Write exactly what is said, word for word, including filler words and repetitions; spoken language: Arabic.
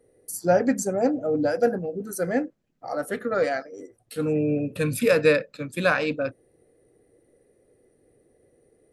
بس لعيبه زمان او اللعيبه اللي موجوده زمان على فكره يعني كانوا، كان في اداء، كان في لعيبه.